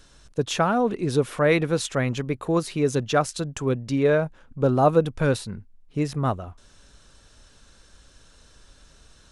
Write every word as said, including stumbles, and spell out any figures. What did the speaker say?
The child is afraid of a stranger because he is adjusted to a dear, beloved person, his mother.